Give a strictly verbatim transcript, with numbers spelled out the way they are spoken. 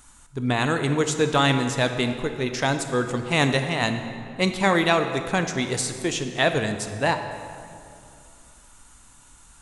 The manner in which the diamonds have been quickly transferred from hand to hand and carried out of the country is sufficient evidence of that.